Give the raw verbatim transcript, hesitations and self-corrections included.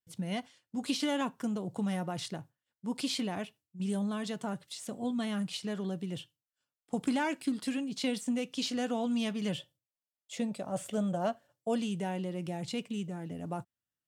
etmeye, bu kişiler hakkında okumaya başla. Bu kişiler milyonlarca takipçisi olmayan kişiler olabilir. Popüler kültürün içerisindeki kişiler olmayabilir. Çünkü aslında o liderlere, gerçek liderlere bak.